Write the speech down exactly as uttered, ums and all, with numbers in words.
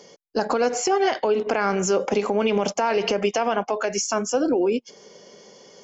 La colazione o il pranzo, per i comuni mortali che abitavano a poca distanza da lui?